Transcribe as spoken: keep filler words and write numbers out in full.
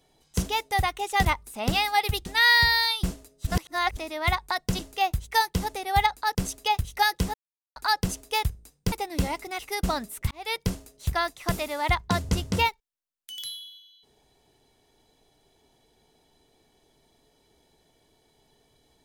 チケットだけじゃがせんえん割引ない。飛行機ホテルわらおチケ、飛行機ホテルわらおチケ、飛行機ホテルおチケ、すべての予約なクーポン使える。飛行機ホテルわらおチケ。